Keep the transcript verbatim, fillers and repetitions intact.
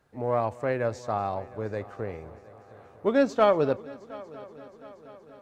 more Alfredo style with a cream. We're going to start with a